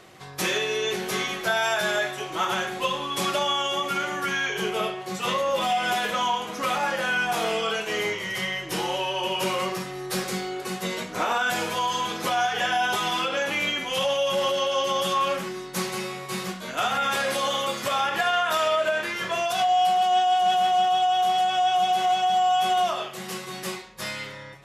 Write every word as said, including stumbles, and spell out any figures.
Take me back to my boat on the river, so I don't cry out anymore. I won't cry out anymore. I won't cry out anymore.